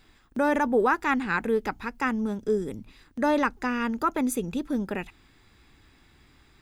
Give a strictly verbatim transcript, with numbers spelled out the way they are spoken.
โดยระบุว่าการหารือกับพรรคการเมืองอื่นโดยหลักการก็เป็นสิ่งที่พึงกระทำ